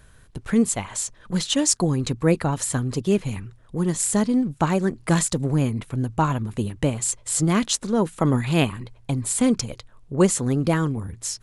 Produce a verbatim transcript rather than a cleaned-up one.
The princess was just going to break off some to give him when a sudden violent gust of wind from the bottom of the abyss snatched the loaf from her hand and sent it whistling downwards.